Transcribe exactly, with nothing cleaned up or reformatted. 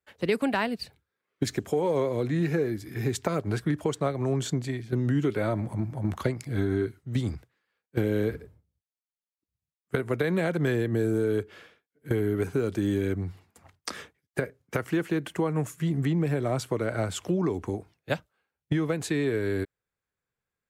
Så det er jo kun dejligt. Vi skal prøve at lige her, her i starten, der skal vi lige prøve at snakke om nogle af sådan de, de myter, der er om, om, omkring øh, vin. Øh, hvordan er det med, med øh, hvad hedder det, øh, der, der er flere og flere, du har nogle vin, vin med her, Lars, hvor der er skruelåg på. Ja. Vi er jo vant til, øh,